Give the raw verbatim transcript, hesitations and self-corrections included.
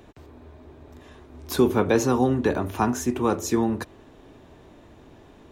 Zur Verbesserung der Empfangssituation